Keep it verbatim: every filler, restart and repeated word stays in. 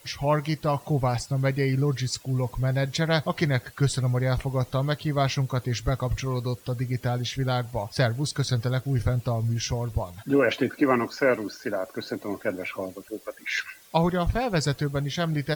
Sargita, a Kovászna megyei Logi Schoolok menedzsere, akinek köszönöm, hogy elfogadta a meghívásunkat és bekapcsolódott a digitális világba. Szervusz, köszöntelek újfent a műsorban. Jó estét kívánok, szervusz Szilárd, köszöntöm a kedves hallgatókat is. Ahogy a felvezetőben is említett,